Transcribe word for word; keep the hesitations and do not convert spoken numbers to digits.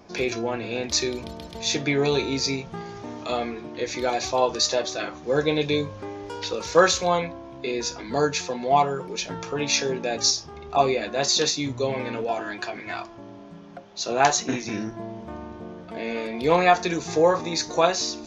page one and two. Should be really easy um, if you guys follow the steps that we're gonna do. So the first one is emerge from water, which I'm pretty sure that's, oh yeah, that's just you going in the water and coming out. So that's easy. And you only have to do four of these quests